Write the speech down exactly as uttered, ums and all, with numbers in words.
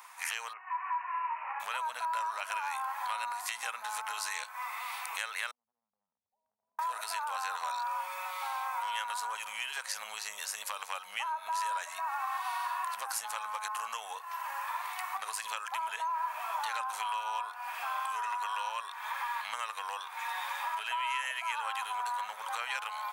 xéewal mu ne mu nekk daarul aaxira di maa nga nekk ci jarante firdawsi ya yàlla yàlla barke sëñ Tuubaa Seex Faal mu ñaanal suñu waajur wi ñu fekk si nag muy sëñ sëñ Fallu Fall miin mu si Alaaji ci barke sëñ Fallu Mbàkke turandoo wa na ko sëñ Fallu dimbale yegal ko fi lool wéral ko lool mënal ko lool ba li mu yéene liggéeyal waajur mu def ko nu ko kaw jortam